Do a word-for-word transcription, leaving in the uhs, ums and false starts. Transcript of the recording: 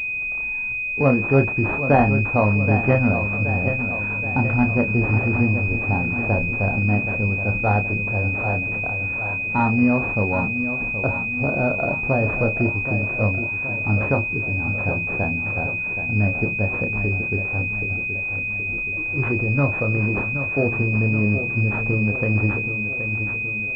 Well, it's going to be spent on the general here. I'm trying to get businesses into the town centre and make sure it's a vibrant town centre. And we also want a, a, a place where people can come and shop within our town centre and make it best experience we can see. Is it enough? I mean, it's fourteen million in the scheme of things, is it?